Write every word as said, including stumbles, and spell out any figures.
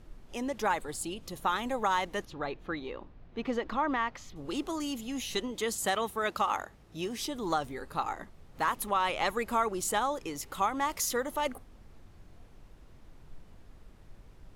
in the driver's seat to find a ride that's right for you. Because at CarMax, we believe you shouldn't just settle for a car. You should love your car. That's why every car we sell is CarMax certified.